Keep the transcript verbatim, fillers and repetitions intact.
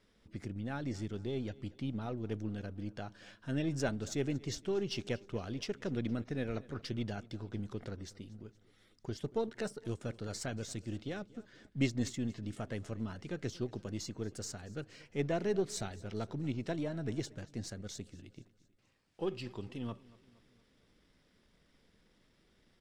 criminali, zero day, A P T, malware e vulnerabilità, analizzando sia eventi storici che attuali, cercando di mantenere l'approccio didattico che mi contraddistingue. Questo podcast è offerto da Cyber Security App, business unit di Fata Informatica che si occupa di sicurezza cyber, e da Red Hot Cyber, la community italiana degli esperti in cyber security. Oggi continua